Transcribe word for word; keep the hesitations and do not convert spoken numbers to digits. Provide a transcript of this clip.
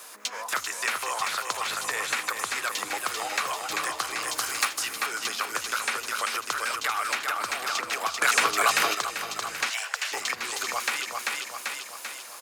Faire des efforts, à chaque fois j'essaie. C'est comme si la vie m'en veut encore. Tout détruit, détruit, un petit peu, mais j'en mets personne. Des fois je pleure, car à long, car à long, j'ai qu'il y aura personne à la porte. Aucune news de ma fille, ma fille, ma fille.